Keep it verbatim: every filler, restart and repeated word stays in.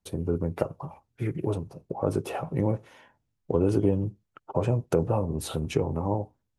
前在这边干嘛？就是为什么我要这跳？因为我在这边好像得不到什么成就，然后